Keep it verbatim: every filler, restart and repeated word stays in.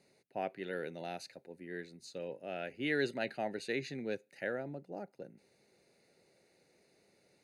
popular in the last couple of years. And so uh, here is my conversation with Tara McLaughlin.